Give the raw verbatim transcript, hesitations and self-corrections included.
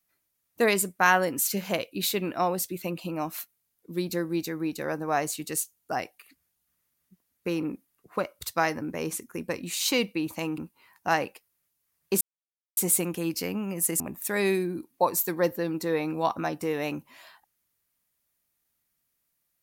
there is a balance to hit. You shouldn't always be thinking of reader, reader, reader. Otherwise, you're just like being whipped by them, basically. But you should be thinking like, is this engaging? Is this going through? What's the rhythm doing? What am I doing?